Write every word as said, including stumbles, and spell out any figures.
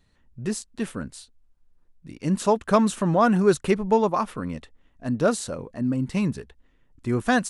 this difference. The insult comes from one who is capable of offering it, and does so and maintains it. The offense